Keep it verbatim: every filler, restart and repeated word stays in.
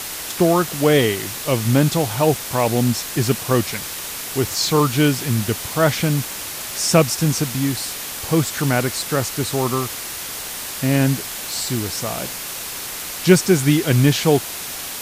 historic wave of mental health problems is approaching, with surges in depression, substance abuse, post-traumatic stress disorder, and suicide. Just as the initial